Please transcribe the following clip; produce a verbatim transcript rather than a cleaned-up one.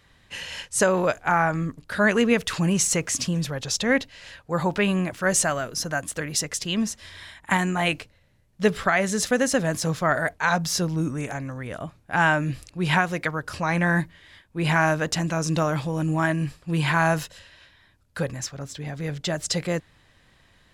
So um, currently we have twenty-six teams registered. We're hoping for a sellout, so that's thirty-six teams. And like the prizes for this event so far are absolutely unreal. Um, we have like a recliner. We have a ten thousand dollars hole-in-one. We have, goodness, what else do we have? We have Jets tickets.